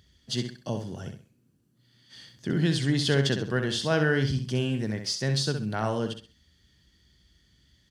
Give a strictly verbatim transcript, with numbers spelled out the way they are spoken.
Magic of Light. Through his research at the British Library, he gained an extensive knowledge